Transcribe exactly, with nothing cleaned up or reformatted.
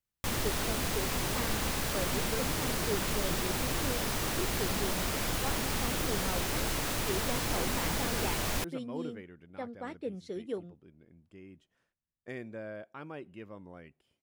Cuộc sống của chúng ta bởi những đứa con trường về giữa chúng tôi trước sự hiện có ánh sáng nhiều màu sắc, chỉ giá khẩu mã đa dạng. Tuy nhiên, trong quá trình sử dụng, and uh, I might give them like